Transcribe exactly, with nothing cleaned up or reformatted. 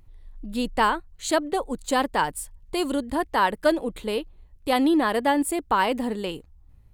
गीता शब्द उच्चारताच ते वृद्ध ताडकन उठले, त्यांनी नारदांचे पाय धरले.